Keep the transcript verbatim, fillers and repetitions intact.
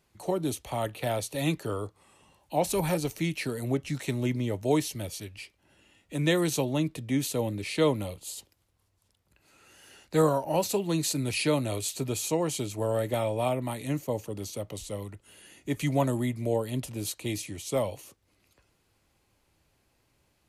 Record this podcast, Anchor also has a feature in which you can leave me a voice message, and there is a link to do so in the show notes. There are also links in the show notes to the sources where I got a lot of my info for this episode if you want to read more into this case yourself.